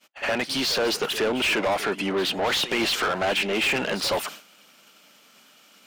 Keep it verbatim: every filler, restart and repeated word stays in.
Haneke says that films should offer viewers more space for imagination and self